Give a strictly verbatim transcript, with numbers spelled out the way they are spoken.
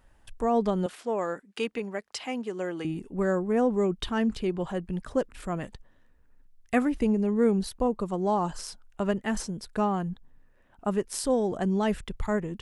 sprawled on the floor, gaping rectangularly where a railroad timetable had been clipped from it. Everything in the room spoke of a loss, of an essence gone, of its soul and life departed.